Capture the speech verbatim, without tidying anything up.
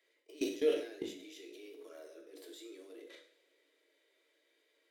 E il giornale ci dice che con Adalberto Signore